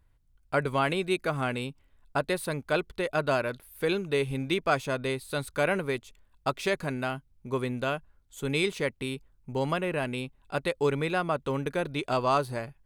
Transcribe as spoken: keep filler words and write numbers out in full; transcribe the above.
ਅਡਵਾਨੀ ਦੀ ਕਹਾਣੀ ਅਤੇ ਸੰਕਲਪ ਤੇ ਅਧਾਰਤ ਫਿਲਮ ਦੇ ਹਿੰਦੀ ਭਾਸ਼ਾ ਦੇ ਸੰਸਕਰਣ ਵਿੱਚ ਅਕਸ਼ੈ ਖੰਨਾ, ਗੋਵਿੰਦਾ, ਸੁਨੀਲ ਸ਼ੈੱਟੀ, ਬੋਮਨ ਇਰਾਨੀ ਅਤੇ ਉਰਮਿਲਾ ਮਾਤੋਂਡਕਰ ਦੀ ਆਵਾਜ਼ ਹੈ।